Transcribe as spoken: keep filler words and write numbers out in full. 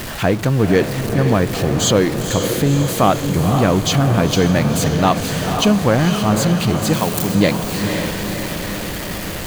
喺今個月因為逃稅及非法擁有槍械罪名成立，將會喺下星期之後判刑。